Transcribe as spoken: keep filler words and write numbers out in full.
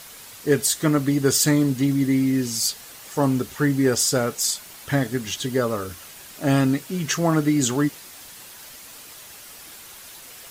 it's going to be the same D V Ds from the previous sets packaged together. And each one of these re-